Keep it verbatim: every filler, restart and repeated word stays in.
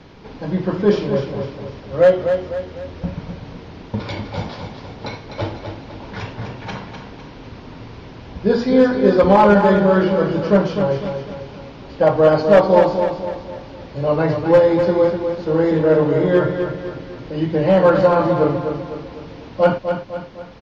and be proficient with it. All right? Right, right, right, right. This here is a modern day version of the trench knife. It's got brass knuckles, you know, nice blade to it, serrated right over here. And you can hammer it down to the